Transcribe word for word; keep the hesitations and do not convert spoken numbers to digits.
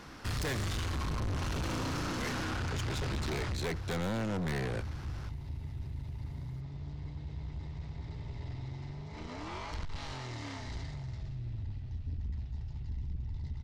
ta vie. Oui, qu'est-ce que ça veut dire exactement, là, mais... Euh...